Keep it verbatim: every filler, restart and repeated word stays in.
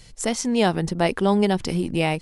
Set in the oven to bake long enough to heat the egg.